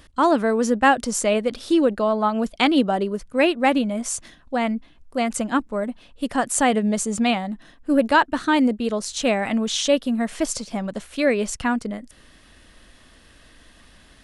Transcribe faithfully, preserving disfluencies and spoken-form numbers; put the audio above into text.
Oliver was about to say that he would go along with anybody with great readiness, when, glancing upward, he caught sight of Missus Mann, who had got behind the beadle's chair and was shaking her fist at him with a furious countenance.